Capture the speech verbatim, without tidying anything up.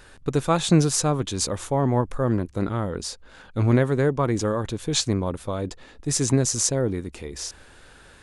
But the fashions of savages are far more permanent than ours, and whenever their bodies are artificially modified, this is necessarily the case.